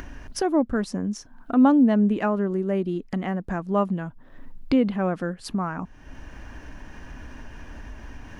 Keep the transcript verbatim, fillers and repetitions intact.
Several persons, among them the elderly lady and Anna Pavlovna, did, however, smile.